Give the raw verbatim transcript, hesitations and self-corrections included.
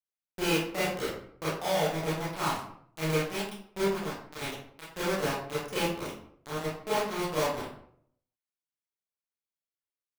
be expected from all that they will come, and they think Israel reached Philadelphia safely on the fourth of August.